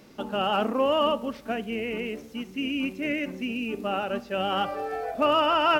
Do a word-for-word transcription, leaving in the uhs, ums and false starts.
Коробушка есть, и ситец, и парча.